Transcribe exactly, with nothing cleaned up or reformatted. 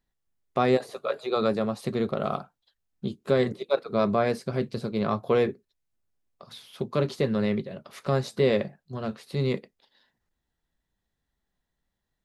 バイアスとか自我が邪魔してくるから、一回自我とかバイアスが入った時に、あ、これ、あそっから来てんのね、みたいな。俯瞰して、もうなんか普通に